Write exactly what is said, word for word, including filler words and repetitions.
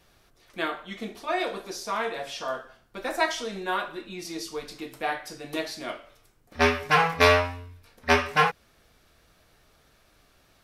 Now, you can play it with the side F sharp, but that's actually not the easiest way to get back to the next note.